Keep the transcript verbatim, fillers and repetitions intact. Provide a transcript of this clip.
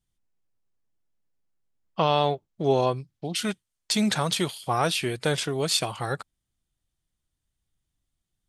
呃，我不是经常去滑雪，但是我小孩儿